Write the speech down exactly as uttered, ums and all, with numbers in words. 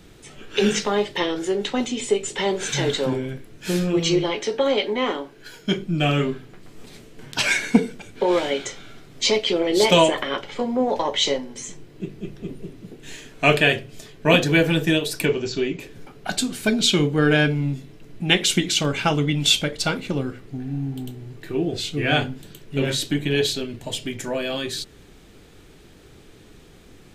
It's five pounds and twenty-six pence total. Yeah. Oh. Would you like to buy it now? No. All right. Check your Alexa Stop. app for more options. Okay. Right, do we have anything else to cover this week? I don't think so. We're um, next week's our Halloween Spectacular. Ooh, cool. So, yeah. Um, There'll yeah. be spookiness and possibly dry ice.